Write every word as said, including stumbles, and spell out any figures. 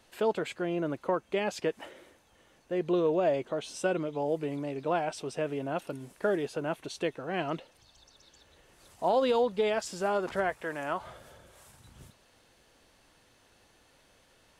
filter screen and the cork gasket, they blew away. Of course, the sediment bowl, being made of glass, was heavy enough and courteous enough to stick around. All the old gas is out of the tractor now.